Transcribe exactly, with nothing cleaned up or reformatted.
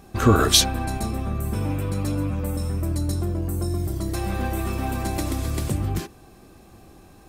Curves.